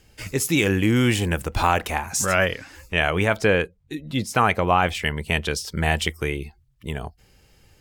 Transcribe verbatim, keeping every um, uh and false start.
It's the illusion of the podcast. Right. Yeah, we have to, it's not like a live stream. We can't just magically, you know,